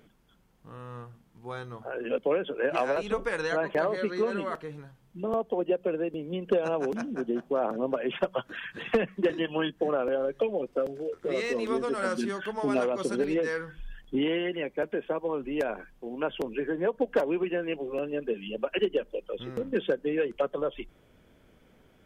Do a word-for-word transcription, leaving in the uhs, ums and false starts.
Ah, bueno. Por eso. Ahora no perder a no, pues ya perdí mi mente a Bolivia. Ya muy por a ver cómo está. Bien, y vos, don Horacio, ¿cómo van las cosas en el Inter? Bien, y acá empezamos el día con una sonrisa. Ni poca, güey, ya ni por de bien. Ella ya está. Entonces, ¿dónde se ha ido y pata así?